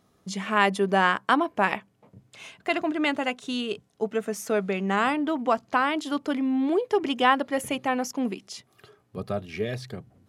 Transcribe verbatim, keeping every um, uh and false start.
de rádio da Amapar. Eu quero cumprimentar aqui o professor Bernardo. Boa tarde, doutor, e muito obrigada por aceitar nosso convite. Boa tarde, Jéssica.